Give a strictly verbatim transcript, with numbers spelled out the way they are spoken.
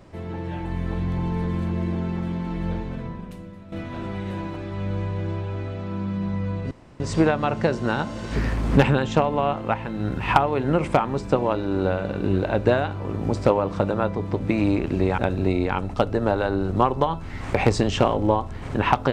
بالنسبة لمركزنا نحن إن شاء الله راح نحاول نرفع مستوى الأداء ومستوى الخدمات الطبية اللي اللي عم نقدمها للمرضى، بحيث إن شاء الله نحقق